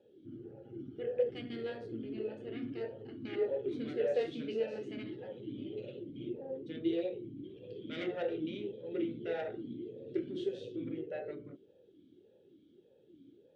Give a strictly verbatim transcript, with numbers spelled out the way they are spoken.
Berpegangan langsung dengan masyarakat atau sosialisasi dengan masyarakat. Jadi ya, dalam hal ini pemerintah, terkhusus pemerintah kabupaten